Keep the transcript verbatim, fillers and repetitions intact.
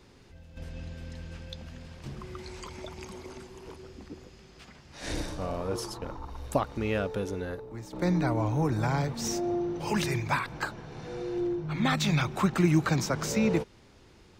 Oh, this is gonna fuck me up, isn't it? We spend our whole lives holding back. Imagine how quickly you can succeed if